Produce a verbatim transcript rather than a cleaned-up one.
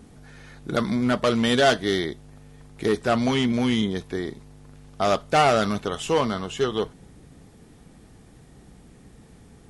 la, una palmera que, que está muy, muy este, adaptada a nuestra zona, ¿no es cierto?